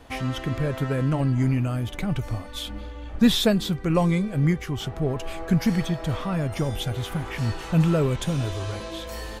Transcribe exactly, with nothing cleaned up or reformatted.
compared to their non-unionized counterparts. This sense of belonging and mutual support contributed to higher job satisfaction and lower turnover rates.